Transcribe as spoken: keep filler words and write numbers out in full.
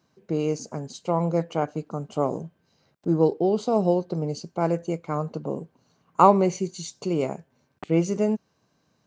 repairs, and stronger traffic control. We will also hold the municipality accountable. Our message is clear. Residents